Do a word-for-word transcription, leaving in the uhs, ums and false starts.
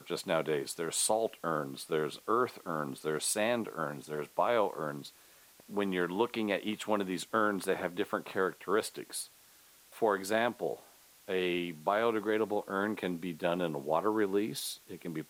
just nowadays. There's salt urns, there's earth urns, there's sand urns, there's bio urns. When you're looking at each one of these urns, they have different characteristics. For example, a biodegradable urn can be done in a water release. It can be